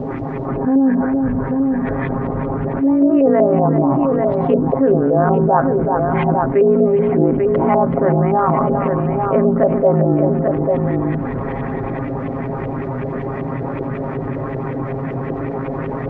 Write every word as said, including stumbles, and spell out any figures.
ไม่มีเลยคิดถึงเรื่องแบบแบบแฮปปี้ในชีวิตแทบจะไม่ออกเอ็มจะเป็นเอ็มจะเป็น